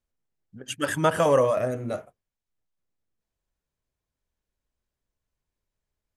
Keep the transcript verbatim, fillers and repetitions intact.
مش مخمخة وروقان، لا.